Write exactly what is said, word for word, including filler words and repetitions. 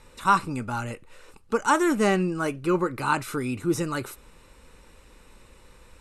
talking about it. But other than, like, Gilbert Gottfried, who's in, like,